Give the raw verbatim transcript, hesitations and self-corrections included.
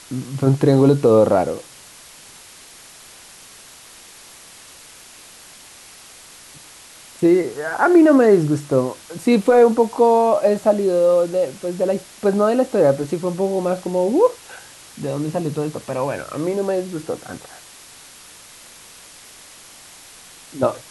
Fue un triángulo todo raro. Sí, a mí no me disgustó. Sí fue un poco eh, salido de, pues de la, his- pues no de la historia, pero sí fue un poco más como, "Uh, ¿de dónde salió todo esto?" Pero bueno, a mí no me disgustó tanto. No,